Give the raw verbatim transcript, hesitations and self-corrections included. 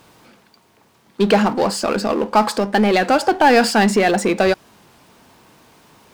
mikähän vuosi se olisi ollut, kaksituhattaneljätoista tai jossain siellä, siitä on jo